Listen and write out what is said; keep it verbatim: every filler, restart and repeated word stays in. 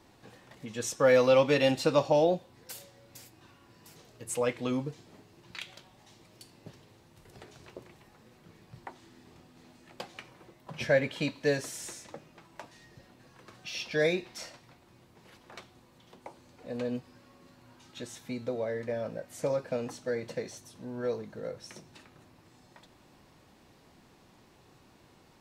You just spray a little bit into the hole. It's like lube. Try to keep this straight. And then just feed the wire down. That silicone spray tastes really gross.